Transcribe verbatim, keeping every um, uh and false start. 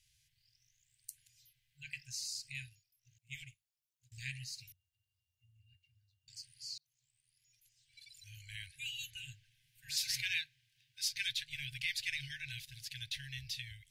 Look at the skill, the beauty, the majesty in the electrolyzer process. Oh man! Well, well done. This is gonna, this is gonna, you know, the game's getting hard enough that it's gonna turn into